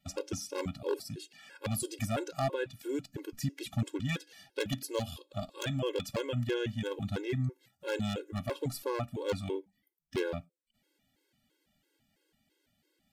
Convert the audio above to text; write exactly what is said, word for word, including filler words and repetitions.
Was hat das damit auf sich? Aber so die Gesamtarbeit wird im Prinzip nicht kontrolliert. Da gibt es noch äh, einmal oder zweimal im Jahr je nach Unternehmen eine Überwachungsfahrt, wo also der